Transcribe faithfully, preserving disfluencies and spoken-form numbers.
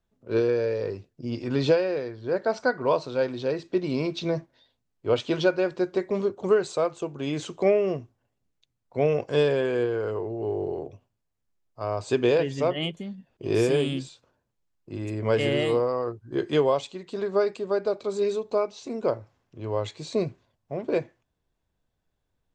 É, e ele já é, já é casca grossa, já, ele já é experiente, né? Eu acho que ele já deve ter, ter conver- conversado sobre isso com, com é, o, a C B F, sabe? Presidente, É sim, isso. E, mas ele, é, ah, eu, eu acho que, que ele vai, que vai dar, trazer resultado, sim, cara. Eu acho que sim. Vamos ver.